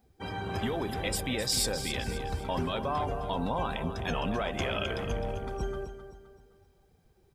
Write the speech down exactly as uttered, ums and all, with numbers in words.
You're with S B S Serbian on mobile, online and on radio.